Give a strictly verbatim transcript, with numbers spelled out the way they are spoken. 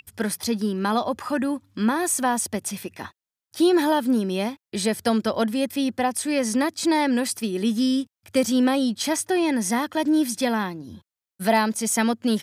v prostředí maloobchodu má svá specifika. Tím hlavním je, že v tomto odvětví pracuje značné množství lidí, kteří mají často jen základní vzdělání. V rámci samotných